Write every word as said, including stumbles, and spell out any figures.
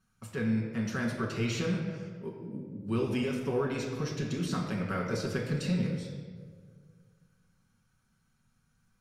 in, in transportation. Will the authorities push to do something about this if it continues?